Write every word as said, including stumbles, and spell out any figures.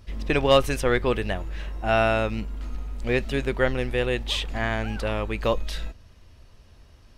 It's been a while since I recorded now. Um, we went through the Gremlin village and uh, we got